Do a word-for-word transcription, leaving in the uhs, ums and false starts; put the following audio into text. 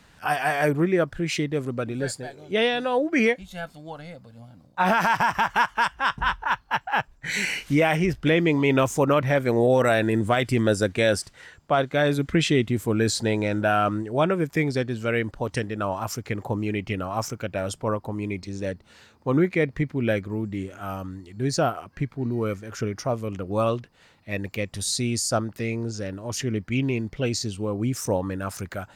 I, I really appreciate everybody listening. Yeah, yeah, no, we'll be here. He should have some water here, but he don't have no water. Yeah, he's blaming me now for not having water and invite him as a guest. But guys, appreciate you for listening. And um, one of the things that is very important in our African community, in our Africa diaspora community, is that when we get people like Rudy, um, these are people who have actually traveled the world and get to see some things and actually been in places where we're from in Africa.